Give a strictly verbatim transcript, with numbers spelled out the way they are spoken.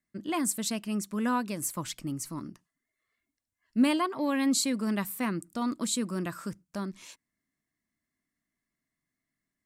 Länsförsäkringsbolagens forskningsfond. Mellan åren tjugohundrafemton och tjugohundrasjutton